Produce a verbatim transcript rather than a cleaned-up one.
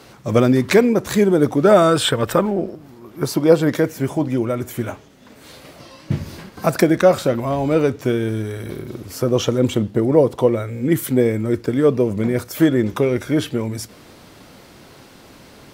אבל אני כן מתחיל בנקודה שמצאנו, יש סוגיה שנקראת סמיכות גאולה לתפילה. עד כדי כך שהגמרא אומרת סדר שלם של פעולות, כל הנפנה, נויטל יודוב, מניח תפילין, קורא קרישמי ומספר.